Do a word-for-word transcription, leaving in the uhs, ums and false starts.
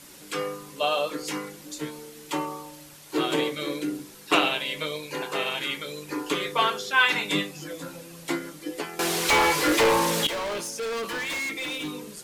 loves to honeymoon, honeymoon, honeymoon, keep on shining in June. Your silvery beams